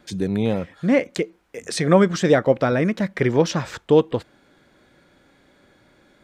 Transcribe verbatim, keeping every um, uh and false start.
στην ταινία. Ναι, και συγγνώμη που σε διακόπτω, αλλά είναι και ακριβώς αυτό το